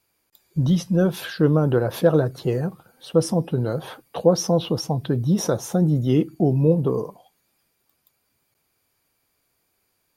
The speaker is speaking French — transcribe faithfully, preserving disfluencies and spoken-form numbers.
dix-neuf chemin de la Ferlatière, soixante-neuf, trois cent soixante-dix à Saint-Didier-au-Mont-d'Or